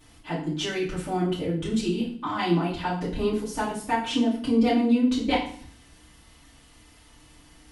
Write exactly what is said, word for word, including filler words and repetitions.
Had the jury performed their duty, I might have the painful satisfaction of condemning you to death.